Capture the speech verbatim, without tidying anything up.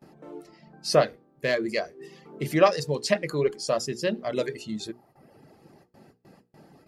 So there we go. If you like this more technical look at Star Citizen, I'd love it if you